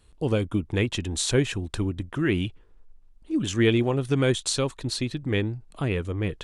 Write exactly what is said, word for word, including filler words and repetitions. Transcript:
Although good-natured and social to a degree, he was really one of the most self-conceited men I ever met.